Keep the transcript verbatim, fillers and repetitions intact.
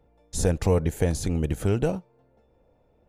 central defensive midfielder,